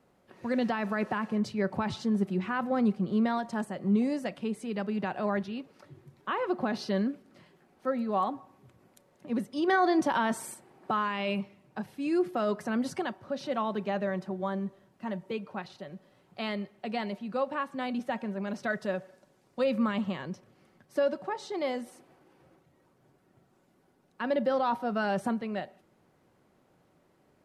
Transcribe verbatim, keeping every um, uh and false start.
We're going to dive right back into your questions. If you have one, you can email it to us at news at k c a w dot org. I have a question for you all. It was emailed into us by a few folks, and I'm just going to push it all together into one kind of big question. And again, if you go past ninety seconds, I'm going to start to wave my hand. So the question is, I'm going to build off of uh, something that